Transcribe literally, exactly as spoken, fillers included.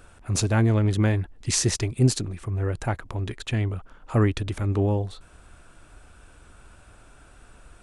and Sir Daniel and his men, desisting instantly from their attack upon Dick's chamber, hurried to defend the walls.